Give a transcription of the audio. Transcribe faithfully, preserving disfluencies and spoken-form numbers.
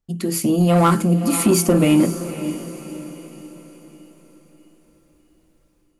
Muito assim, é uma arte muito difícil também, né?